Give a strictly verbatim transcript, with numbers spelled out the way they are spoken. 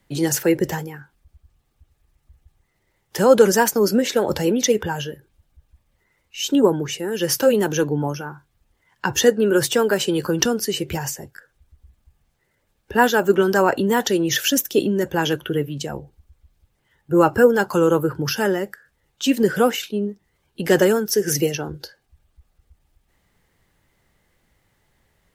Idź na swoje pytania. Teodor zasnął z myślą o tajemniczej plaży. Śniło mu się, że stoi na brzegu morza, a przed nim rozciąga się niekończący się piasek. Plaża wyglądała inaczej niż wszystkie inne plaże, które widział. Była pełna kolorowych muszelek, dziwnych roślin i gadających zwierząt.